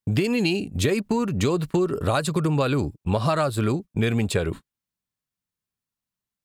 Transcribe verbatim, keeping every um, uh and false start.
దీనిని జైపూర్, జోధ్పూర్ రాజకుటుంబాలు, మహారాజులు నిర్మించారు.